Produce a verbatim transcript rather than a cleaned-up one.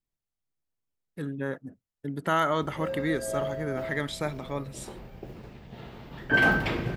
ال- البتاع اه ده حوار كبير الصراحة كده، ده حاجة مش سهلة خالص.